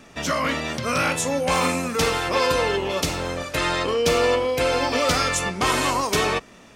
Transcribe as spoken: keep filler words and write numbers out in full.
Joey, that's wonderful.